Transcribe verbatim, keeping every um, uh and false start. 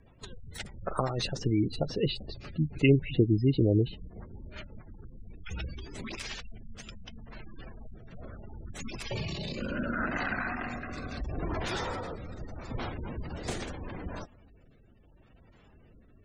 Ah, ich hasse die. Ich hasse echt die Viecher, die sehe ich immer nicht.